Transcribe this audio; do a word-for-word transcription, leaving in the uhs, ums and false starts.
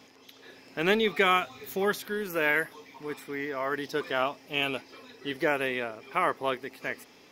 And then you've got four screws there, which we already took out, and you've got a uh, power plug that connects